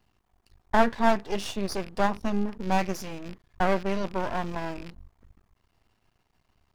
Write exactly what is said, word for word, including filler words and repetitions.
Archived issues of Gotham magazine are available online.